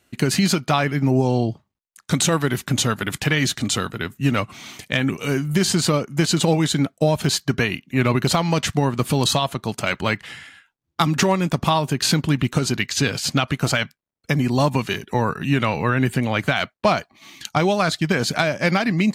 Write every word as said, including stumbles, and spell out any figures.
because he's a dyed-in-the-wool conservative, conservative, today's conservative, you know, and uh, this is a this is always an office debate, you know, because I'm much more of the philosophical type. Like, I'm drawn into politics simply because it exists, not because I have any love of it or, you know, or anything like that. But I will ask you this, I, and I didn't mean